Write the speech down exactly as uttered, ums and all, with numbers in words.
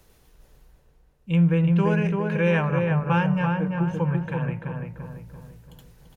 Inventore crea una compagna per buffo meccanico.